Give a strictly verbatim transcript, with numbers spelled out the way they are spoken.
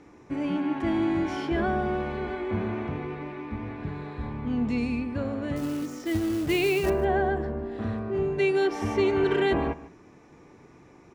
Digo encendida, digo sin retorno.